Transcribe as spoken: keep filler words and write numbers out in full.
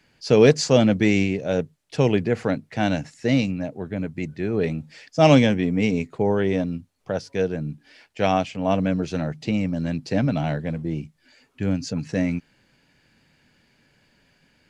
So it's going to be a totally different kind of thing that we're going to be doing. It's not only going to be me, Corey and Prescott and Josh and a lot of members in our team. And then Tim and I are going to be doing some things.